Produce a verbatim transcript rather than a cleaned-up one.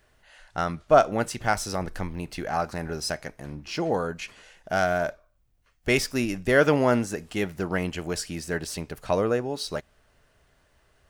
Um, but once he passes on the company to Alexander the Second and George, uh, basically they're the ones that give the range of whiskeys their distinctive color labels. Like